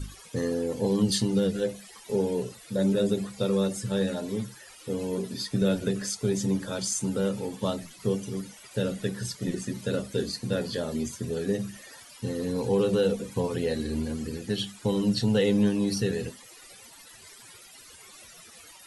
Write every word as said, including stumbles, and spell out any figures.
Ee, onun dışında o ben biraz da Kurtlar Vadisi hayranıyım. O Üsküdar'da Kız Kulesi'nin karşısında o bankta oturup bir tarafta Kız Kulesi, bir tarafta Üsküdar Camisi böyle. Ee, orada favori yerlerinden biridir. Onun dışında Eminönü'yü severim.